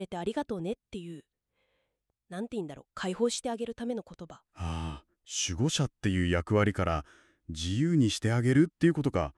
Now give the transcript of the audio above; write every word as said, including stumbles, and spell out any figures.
れてありがとうねっていう、なんて言うんだろう、解放してあげるための言葉。ああ、守護者っていう役割から自由にしてあげるっていうことか。